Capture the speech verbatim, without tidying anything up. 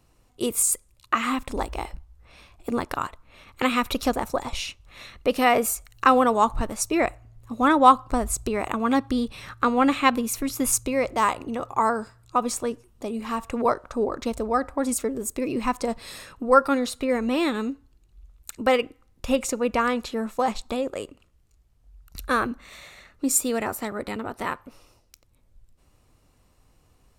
it's, I have to let go and let God. And I have to kill that flesh because I want to walk by the Spirit. I want to walk by the Spirit. I want to be, I want to have these fruits of the Spirit that, you know, are obviously that you have to work towards. You have to work towards these fruits of the Spirit. You have to work on your spirit man, but it takes away dying to your flesh daily. Um, let me see what else I wrote down about that.